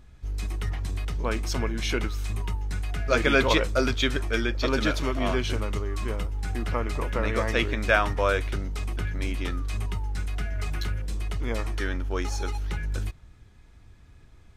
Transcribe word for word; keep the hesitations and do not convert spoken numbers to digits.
like someone who should have. Like a legit, a legit, a legitimate, a legitimate musician, I believe. Yeah, who kind of got very. And he got angry. taken down by a, com a comedian. Yeah. Doing the voice of